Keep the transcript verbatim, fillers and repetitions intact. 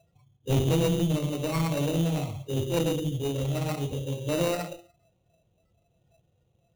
الكلمة رمضان لنا الكلمة لنا متقبلة